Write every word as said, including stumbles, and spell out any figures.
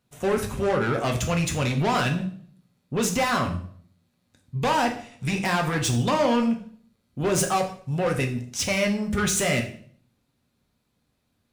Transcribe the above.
Fourth quarter of twenty twenty-one was down, but the average loan was up more than ten percent.